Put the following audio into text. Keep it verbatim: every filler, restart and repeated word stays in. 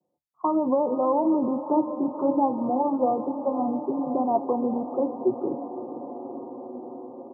However, lower middle class people have more logical thinking than upper middle class people.